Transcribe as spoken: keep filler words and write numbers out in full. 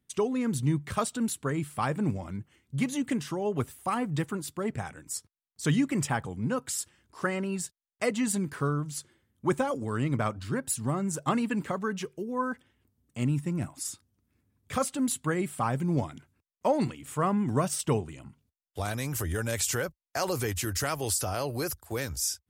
Stolium's new Custom Spray five in one gives you control with five different spray patterns, so you can tackle nooks, crannies, edges, and curves without worrying about drips, runs, uneven coverage, or anything else. Custom Spray five in one, only from Rust-Oleum. Planning for your next trip? Elevate your travel style with Quince.